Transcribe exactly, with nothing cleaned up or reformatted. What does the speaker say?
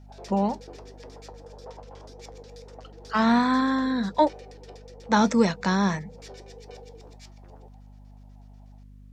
뭐? 아, 어? 나도 약간